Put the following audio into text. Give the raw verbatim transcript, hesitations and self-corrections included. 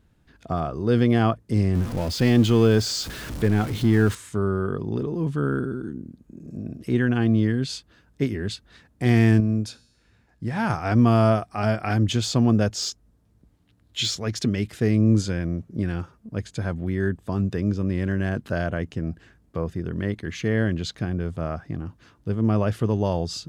Uh, living out in Los Angeles, been out here for a little over eight or nine years, eight years. And yeah, I'm, uh, I, I'm just someone that's just likes to make things and, you know, likes to have weird, fun things on the internet that I can both either make or share and just kind of, uh, you know, living my life for the lulz.